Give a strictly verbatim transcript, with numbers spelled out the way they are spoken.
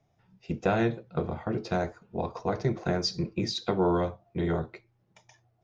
He died of a heart attack while collecting plants in East Aurora, New York.